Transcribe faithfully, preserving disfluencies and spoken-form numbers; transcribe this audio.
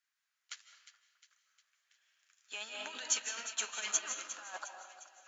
Я не буду тебя ныть, уходи вот так.